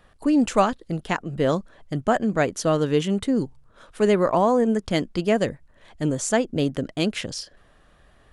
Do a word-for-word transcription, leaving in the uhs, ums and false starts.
Queen Trot and Cap'n Bill and Button-Bright saw the vision too, for they were all in the tent together, and the sight made them anxious.